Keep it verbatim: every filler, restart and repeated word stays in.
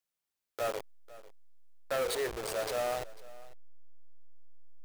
Claro, claro, sí, pues allá